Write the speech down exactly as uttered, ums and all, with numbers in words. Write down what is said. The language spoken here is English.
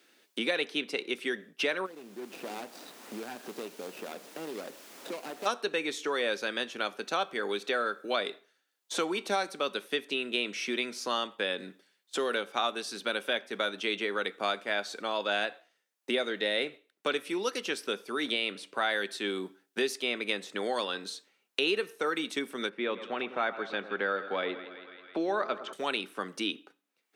You got to keep, ta- if you're generating good shots, you have to take those shots. Anyway, so I thought the biggest story, as I mentioned off the top here, was Derek White. So we talked about the fifteen-game shooting slump and sort of how this has been affected by the J J Redick podcast and all that the other day. But if you look at just the three games prior to this game against New Orleans, eight of thirty-two from the field, twenty-five percent for Derek White, four of twenty from deep.